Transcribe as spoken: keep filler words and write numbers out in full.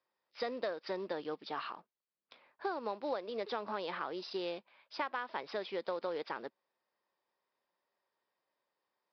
真的真的有比较好。荷尔蒙不稳定的状况也好一些，下巴反射区的痘痘也长得